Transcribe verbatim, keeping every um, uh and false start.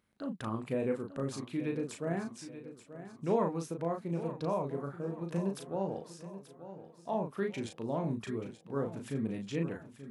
No tomcat ever persecuted its rats, nor was the barking of a dog ever heard within its walls. All creatures belonging to it were of the feminine gender,